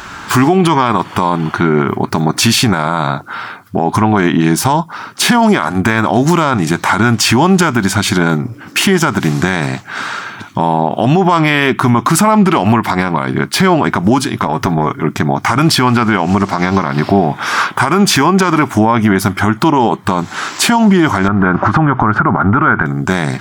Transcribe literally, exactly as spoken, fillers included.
불공정한 어떤 그 어떤 뭐 지시나 뭐 그런 거에 의해서 채용이 안 된 억울한 이제 다른 지원자들이 사실은 피해자들인데 어, 업무 방해, 그, 뭐, 그 사람들의 업무를 방해한 건 아니에요. 채용, 그러니까 뭐지, 그러니까 어떤 뭐, 이렇게 뭐, 다른 지원자들의 업무를 방해한 건 아니고, 다른 지원자들을 보호하기 위해서는 별도로 어떤 채용비에 관련된 구성 요건을 새로 만들어야 되는데,